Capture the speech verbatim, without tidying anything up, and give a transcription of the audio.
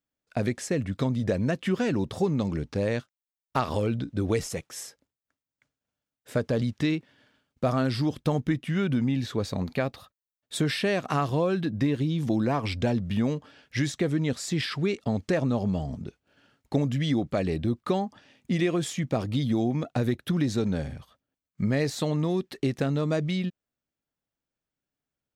avec celle du candidat naturel au trône d'Angleterre, Harold de Wessex. Fatalité, par un jour tempétueux de mille soixante-quatre, ce cher Harold dérive au large d'Albion jusqu'à venir s'échouer en terre normande. Conduit au palais de Caen, il est reçu par Guillaume avec tous les honneurs. Mais son hôte est un homme habile